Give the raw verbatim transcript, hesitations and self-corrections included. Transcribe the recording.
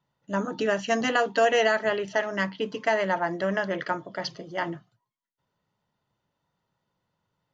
La motivación del autor era realizar una crítica del abandono del campo castellano.